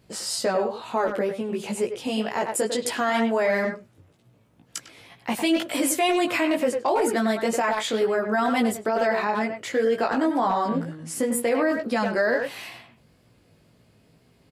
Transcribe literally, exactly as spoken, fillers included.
so heartbreaking because it came at such a time where I think his family kind of has always been like this, actually, where Rome and his brother haven't truly gotten along since they were younger.